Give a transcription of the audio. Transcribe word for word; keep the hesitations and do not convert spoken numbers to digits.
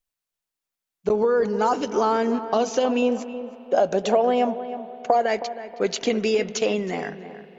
The word naphthalon also means a petroleum product which can be obtained there.